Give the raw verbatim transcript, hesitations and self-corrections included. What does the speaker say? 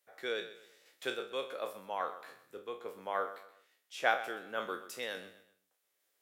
could, to the book of Mark, the book of Mark, chapter number ten.